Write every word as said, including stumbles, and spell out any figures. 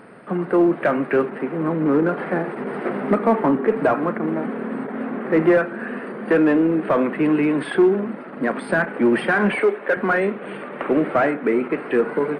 Ông tu trầm trượt thì cái ngôn ngữ nó khác, nó có phần kích động ở trong đó, thấy chưa? Cho nên phần thiên liêng xuống nhập xác dù sáng suốt cách mấy cũng phải bị cái trượt của cái